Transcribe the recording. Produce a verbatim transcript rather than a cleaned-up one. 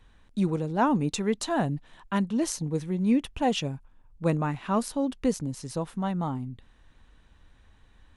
You will allow me to return and listen with renewed pleasure when my household business is off my mind.